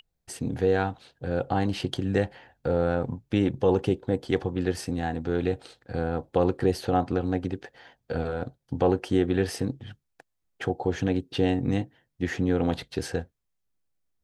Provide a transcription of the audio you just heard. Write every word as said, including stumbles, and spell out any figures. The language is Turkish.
veya e, aynı şekilde e, bir balık ekmek yapabilirsin. Yani böyle e, balık restoranlarına gidip e, balık yiyebilirsin. Çok hoşuna gideceğini düşünüyorum açıkçası.